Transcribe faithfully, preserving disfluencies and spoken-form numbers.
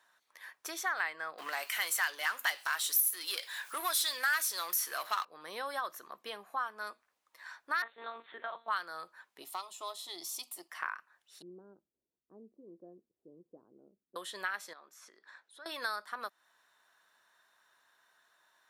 接下来呢，我们来看一下两百八十四页。如果是 not 形容词的话，我们又要怎么变化呢？ not 形容词的话呢，比方说是静か、暇、安静跟闲暇呢，都是 not 形容词。所以呢，他们